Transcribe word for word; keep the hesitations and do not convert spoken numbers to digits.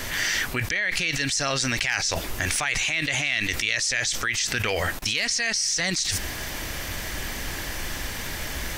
would barricade themselves in the castle and fight hand-to-hand if the S S breached the door. The S S sensed